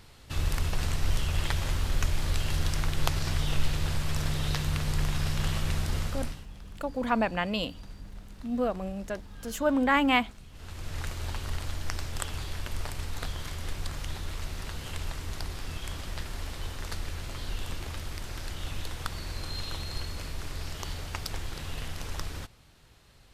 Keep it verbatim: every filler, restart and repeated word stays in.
ก็ก็กูทำแบบนั้นนี่เบื่อมึงจะจะช่วยมึงได้ไง